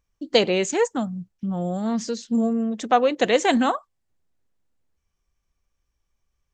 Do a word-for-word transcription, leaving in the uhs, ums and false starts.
Intereses, no, no, eso es mu- mucho pago de intereses, ¿no?